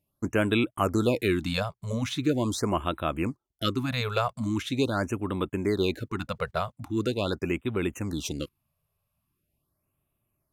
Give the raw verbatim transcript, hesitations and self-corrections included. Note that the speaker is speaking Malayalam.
നൂറ്റാണ്ടിൽ അതുല എഴുതിയ മൂഷികവംശമഹാകാവ്യം അതുവരെയുള്ള മൂഷിക രാജകുടുംബത്തിന്റെ രേഖപ്പെടുത്തപ്പെട്ട ഭൂതകാലത്തിലേക്ക് വെളിച്ചം വീശുന്നു.